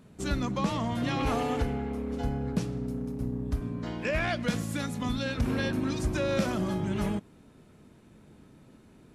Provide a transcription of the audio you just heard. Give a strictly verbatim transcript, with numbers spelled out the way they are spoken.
In the boneyard, ever since my little red rooster been on.